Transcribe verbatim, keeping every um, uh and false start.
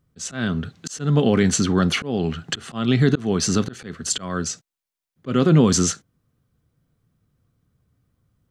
The sound, cinema audiences were enthralled to finally hear the voices of their favourite stars. But other noises